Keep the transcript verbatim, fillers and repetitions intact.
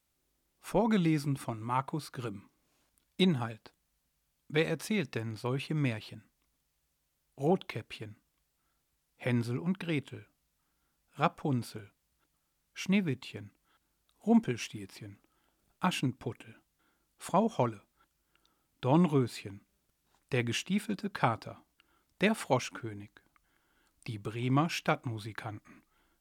Vorgelesen von Markus Grimm. Inhalt: Wer erzählt denn solche Märchen? Rotkäppchen, Hänsel und Gretel, Rapunzel, Schneewittchen, Rumpelstilzchen, Aschenputtel, Frau Holle, Dornröschen, der gestiefelte Kater, der Froschkönig, die Bremer Stadtmusikanten,